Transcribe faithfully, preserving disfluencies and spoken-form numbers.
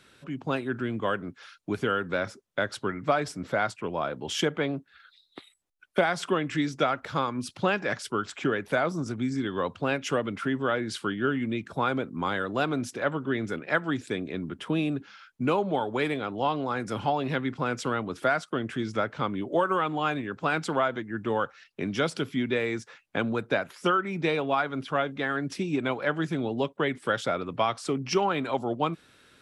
You plant your dream garden with their adv- expert advice and fast, reliable shipping. fast growing trees dot com's plant experts curate thousands of easy-to-grow plant, shrub, and tree varieties for your unique climate. Meyer lemons to evergreens and everything in between. No more waiting on long lines and hauling heavy plants around. With fast growing trees dot com, you order online and your plants arrive at your door in just a few days. And with that thirty-day Alive and Thrive guarantee, you know everything will look great fresh out of the box. So join over one